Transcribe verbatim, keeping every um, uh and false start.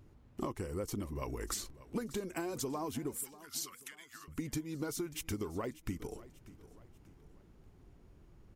Okay, that's enough about Wix. LinkedIn Ads allows you to focus on getting your B two B message to the right people.